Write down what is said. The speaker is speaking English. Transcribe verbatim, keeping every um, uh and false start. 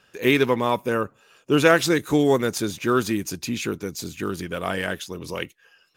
eight of them out there. There's actually a cool one that says Jersey. It's a t-shirt that says Jersey that I actually was like,